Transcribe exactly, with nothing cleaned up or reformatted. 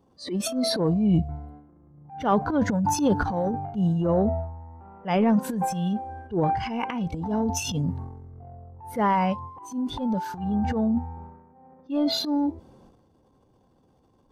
随心所欲，找各种借口理由来让自己躲开爱的邀请。在今天的福音中，耶稣